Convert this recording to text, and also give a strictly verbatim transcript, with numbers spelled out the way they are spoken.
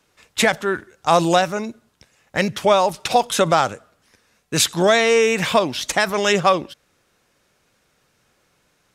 Chapter eleven and twelve talks about it. This great host, heavenly host.